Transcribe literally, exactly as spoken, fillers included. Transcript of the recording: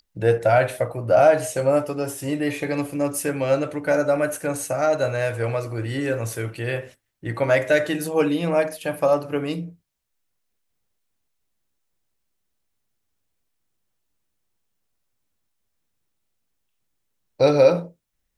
De tarde, faculdade, semana toda assim, daí chega no final de semana pro cara dar uma descansada, né? Ver umas gurias, não sei o quê. E como é que tá aqueles rolinhos lá que tu tinha falado pra mim? Aham.